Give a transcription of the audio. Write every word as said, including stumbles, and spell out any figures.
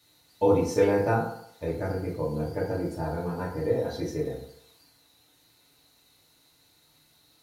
Hori zela eta, elkarrekiko merkataritza harremanak ere hasi ziren.